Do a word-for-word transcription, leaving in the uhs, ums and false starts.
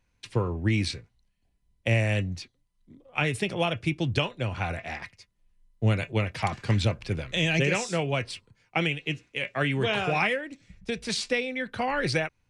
for a reason. And I think a lot of people don't know how to act when a, when a cop comes up to them. And I they guess, don't know what's, I mean, it, it, are you required well, to, to stay in your car? Is that